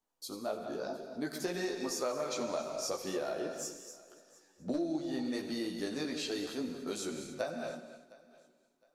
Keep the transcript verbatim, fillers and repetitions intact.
Şunlar diye. Nükteli mısralar şunlar. Safiye'ye ait. Bu yeni nebi gelir şeyhin özünden,